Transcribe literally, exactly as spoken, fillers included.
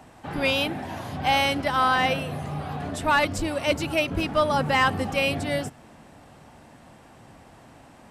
Green, and I try to educate people about the dangers.